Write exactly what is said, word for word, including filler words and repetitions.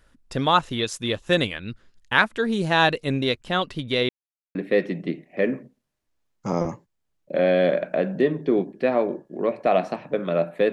Timotheus the Athenian, after he had in the account he gave اللي فاتت دي حلو. اه آه، قدمت وبتاع ورحت على سحب الملفات